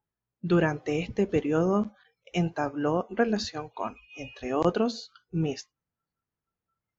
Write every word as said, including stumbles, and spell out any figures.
Durante este período entabló relación con, entre otros, Mr.